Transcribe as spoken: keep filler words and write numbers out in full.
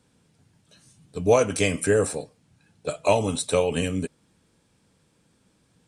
The boy became fearful; the omens told him that he would die.